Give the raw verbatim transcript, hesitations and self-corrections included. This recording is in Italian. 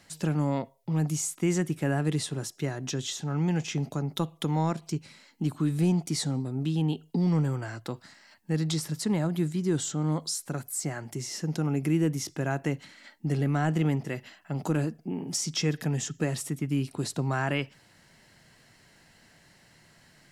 mostrano una distesa di cadaveri sulla spiaggia. Ci sono almeno cinquantotto morti, di cui venti sono bambini, uno neonato. Le registrazioni audio e video sono strazianti, si sentono le grida disperate delle madri mentre ancora mh, si cercano i superstiti di questo mare.